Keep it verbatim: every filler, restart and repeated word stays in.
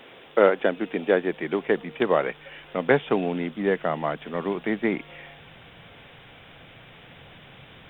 အကြံပြုတင်ပြချက်တွေလုပ်ခဲ့ပြီးဖြစ်ပါတယ်။နော်ဘက်စုံကုန်နေပြီးတဲ့အခါမှာကျွန်တော်တို့အသေးစိတ်